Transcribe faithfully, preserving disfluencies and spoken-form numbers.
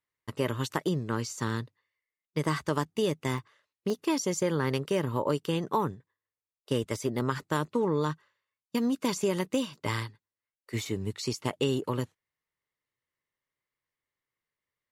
kerhosta innoissaan. Ne tahtovat tietää, mikä se sellainen kerho oikein on, keitä sinne mahtaa tulla ja mitä siellä tehdään. Kysymyksistä ei ole